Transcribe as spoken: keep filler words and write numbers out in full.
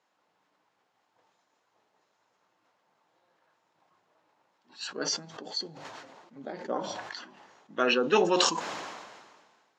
soixante pour cent. D'accord. Bah, j'adore votre